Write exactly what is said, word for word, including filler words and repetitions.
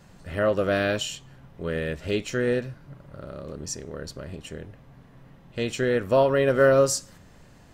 Herald of Ash with Hatred. Uh, let me see, where's my Hatred? Hatred, Vault, Rain of Arrows.